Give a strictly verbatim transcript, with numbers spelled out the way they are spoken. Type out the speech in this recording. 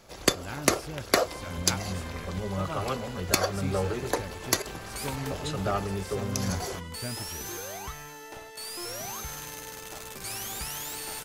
Mga kawan, may dami ng laurel. Tapos ang dami nitong